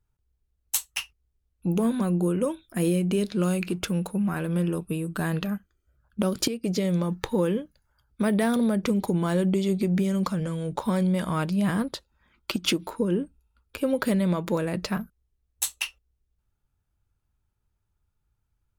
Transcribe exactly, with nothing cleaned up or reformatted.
Boma gulu aye dit loyo ki tung kumalo me lobo Uganda dok tye ki jami mapol ma dano ma tung kumalo ducu gibino ka nongo kony me ot yat ki cukul ki mukene mapol ata.